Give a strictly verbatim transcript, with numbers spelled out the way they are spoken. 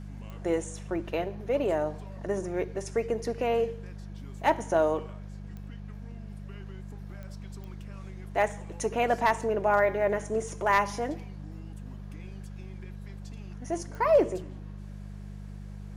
this freaking video, this this freaking two K episode. That's Tequila passing me the ball right there, and that's me splashing. This is crazy.